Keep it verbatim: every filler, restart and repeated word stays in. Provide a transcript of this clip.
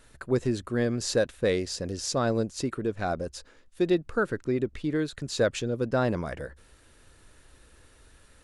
with his grim, set face and his silent, secretive habits, fitted perfectly to Peter's conception of a dynamiter.